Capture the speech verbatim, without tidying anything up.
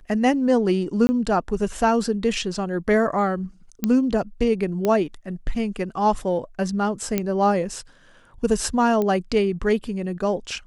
And then Milly loomed up with a thousand dishes on her bare arm, loomed up big and white and pink and awful as Mount Saint Elias, with a smile like day breaking in a gulch.